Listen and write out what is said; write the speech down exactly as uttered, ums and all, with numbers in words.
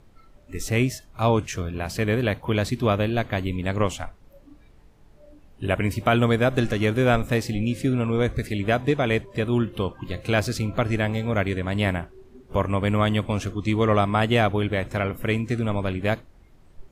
de seis a ocho en la sede de la escuela situada en la calle Milagrosa. La principal novedad del taller de danza es el inicio de una nueva especialidad de ballet de adultos, cuyas clases se impartirán en horario de mañana. Por noveno año consecutivo, Lola Maya vuelve a estar al frente de una modalidad